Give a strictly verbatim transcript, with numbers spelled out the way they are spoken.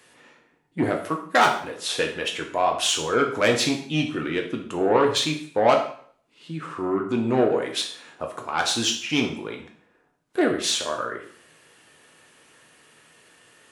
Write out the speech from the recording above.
"You have forgotten it," said Mister Bob Sawyer, glancing eagerly at the door as he thought he heard the noise of glasses jingling. "Very sorry."